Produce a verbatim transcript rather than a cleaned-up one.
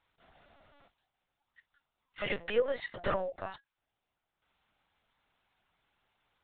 влюбилась в друга.